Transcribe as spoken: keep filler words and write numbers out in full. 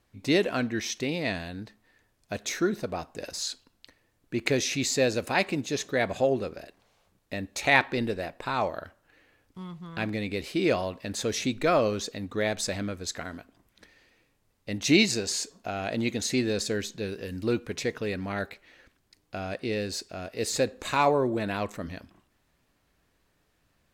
did understand a truth about this, because she says, if I can just grab a hold of it and tap into that power, mm-hmm. I'm going to get healed. And so she goes and grabs the hem of his garment. And Jesus, uh, and you can see this there's in Luke, particularly in Mark, uh, is uh, it said power went out from him.